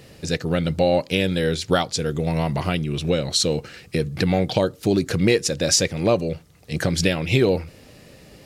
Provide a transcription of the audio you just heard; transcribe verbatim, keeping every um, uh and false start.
is that can run the ball, and there's routes that are going on behind you as well. So if Damone Clark fully commits at that second level and comes downhill,